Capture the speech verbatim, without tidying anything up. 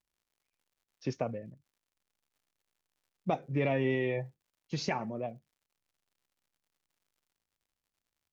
ci sta bene. Beh, direi ci siamo, dai.